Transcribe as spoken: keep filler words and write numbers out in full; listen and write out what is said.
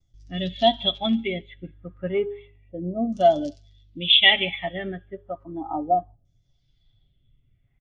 Арафаҭ аҟынтәи ацәқәырԥақәа реиԥш санылбаалак, Мешьари Ҳарам аҭыԥ аҟны ала.